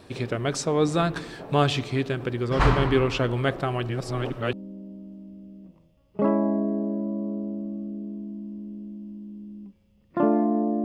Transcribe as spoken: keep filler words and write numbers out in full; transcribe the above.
Egyik héten megszavazzák, másik héten pedig az Alkotmánybíróságon megtámadni azt mondani, hogy